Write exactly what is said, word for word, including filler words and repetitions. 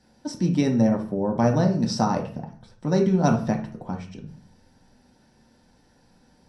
Let's begin, therefore, by laying aside facts, for they do not affect the question.